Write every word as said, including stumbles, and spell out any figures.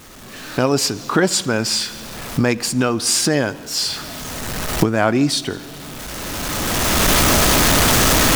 Now listen, Christmas makes no sense without Easter.